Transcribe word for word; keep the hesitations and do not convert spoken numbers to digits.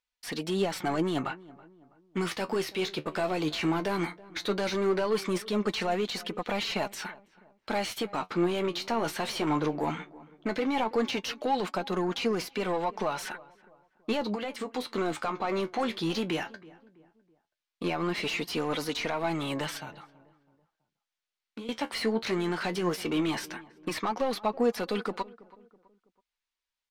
среди ясного неба. Мы в такой спешке паковали чемодан, что даже не удалось ни с кем по-человечески попрощаться. Прости, пап, но я мечтала совсем о другом. Например, окончить школу, в которой училась с первого класса, и отгулять выпускную в компании Польки и ребят. Я вновь ощутила разочарование и досаду. Я и так все утро не находила себе места, и смогла успокоиться только по...